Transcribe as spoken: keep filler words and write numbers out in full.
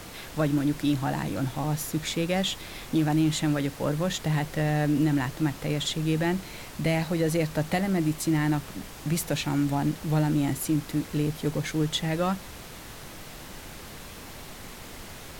vagy mondjuk inhaláljon, ha az szükséges. Nyilván én sem vagyok orvos, tehát nem látom át teljességében, de hogy azért a telemedicinának biztosan van valamilyen szintű létjogosultsága.